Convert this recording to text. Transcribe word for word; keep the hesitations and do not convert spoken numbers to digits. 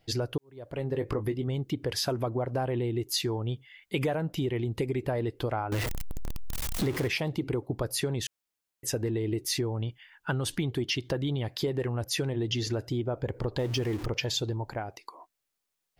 legislatori a prendere provvedimenti per salvaguardare le elezioni e garantire l'integrità elettorale. Le crescenti preoccupazioni sulla sicurezza delle elezioni hanno spinto i cittadini a chiedere un'azione legislativa per proteggere il processo democratico.